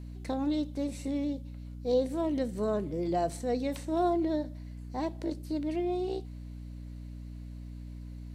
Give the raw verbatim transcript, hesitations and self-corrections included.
Quand l'été fut et vole, vole, la feuille folle, à petit bruit.